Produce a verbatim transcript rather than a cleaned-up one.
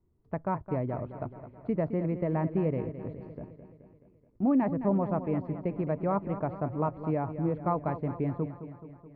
kahtiajaosta. Sitä selvitellään Tiedeykkösessä. Muinaiset homo sapiensit tekivät jo Afrikassa lapsia myös kaukaisempien sukujen